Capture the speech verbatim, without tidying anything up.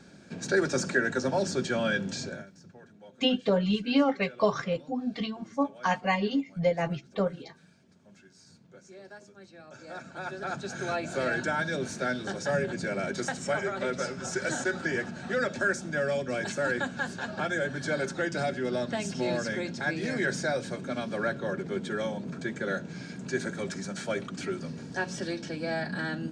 Stay with us, Ciara, because I'm also joined. Tito Livio recoge un triunfo a raíz de la victoria. Yeah, that's my job. Yeah, I'm just delighted. Sorry, Daniel. Daniel. Sorry, Majella. Just find it, uh, simply, you're a person in your own right. Sorry. Anyway, Majella, it's great to have you along Thank this morning. You. It's great to and be you here. yourself have gone on the record about your own particular difficulties and fighting through them. Absolutely, yeah. Um,